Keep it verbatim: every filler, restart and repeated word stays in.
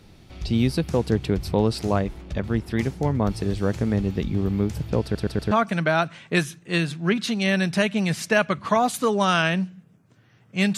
To use a filter to its fullest life, every three to four months it is recommended that you remove the filter. Talking about is, is reaching in and taking a step across the line into